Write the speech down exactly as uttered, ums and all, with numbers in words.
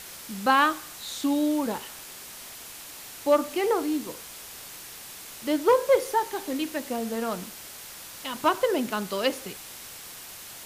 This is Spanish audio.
basura. ¿Por qué lo digo? ¿De dónde saca Felipe Calderón? Aparte me encantó este.